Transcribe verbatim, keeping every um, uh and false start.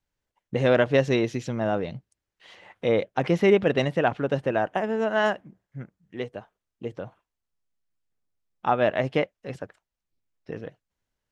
De geografía sí, sí se me da bien. Eh, ¿a qué serie pertenece la flota estelar? Ah, ah, ah, ah. Listo, listo. A ver, es que, exacto. Sí, sí.